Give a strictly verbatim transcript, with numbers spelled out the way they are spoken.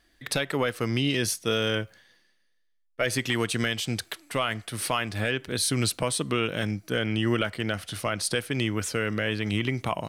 takeaway for me is the basically what you mentioned, trying to find help as soon as possible. And then you were lucky enough to find Stephanie with her amazing healing power.